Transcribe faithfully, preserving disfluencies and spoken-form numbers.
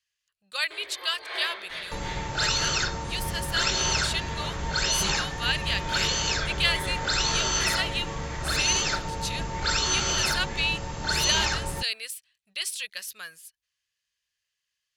گۄڈنِچ کتھ کیٛاہ بگڑیو مطلب یُس ہسا پُلوشن گوٚو سُہ گوٚو واریاہ کینٛہہ تِکیازِ یِم ہسا یِم سیرِ کُٹھ چھِ یِم ہسا پیٚیہِ زیادٕ سٲنِس ڈسٹرکس منٛز۔